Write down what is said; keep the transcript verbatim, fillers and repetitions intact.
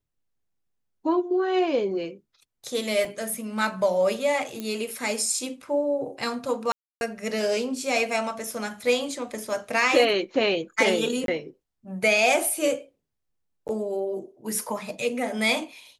Como é ele? Que ele é assim uma boia e ele faz tipo é um tobogã grande, aí vai uma pessoa na frente, uma pessoa atrás, Tem, tem, aí tem, ele tem. desce o, o escorrega, né?